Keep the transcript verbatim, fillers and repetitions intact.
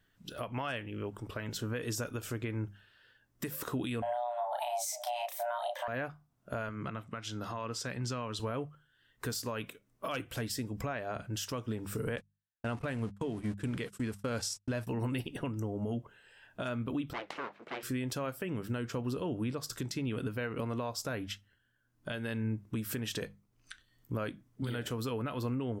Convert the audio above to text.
Uh, my only real complaints with it is that the friggin' difficulty on is geared for multiplayer, um, and I imagine the harder settings are as well. Because, like, I play single player and struggling through it, and I'm playing with Paul, who couldn't get through the first level on the on normal. Um, but we played through the entire thing with no troubles at all. We lost a continue at the very on the last stage, and then we finished it like with yeah. no troubles at all, and that was on normal.